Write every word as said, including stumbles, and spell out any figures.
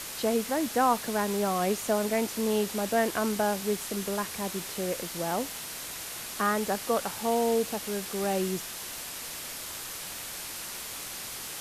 Jade's very dark around the eyes, so I'm going to need my burnt umber with some black added to it as well. And I've got a whole pepper of greys.